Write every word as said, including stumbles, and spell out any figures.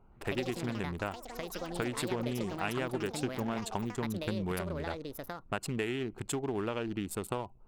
댁에 계시면 됩니다. 저희 직원이 아이하고 며칠 동안 정이 좀 된 모양입니다. 마침 내일 그쪽으로 올라갈 일이 있어서